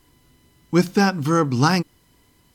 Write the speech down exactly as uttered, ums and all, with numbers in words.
With that verb lang,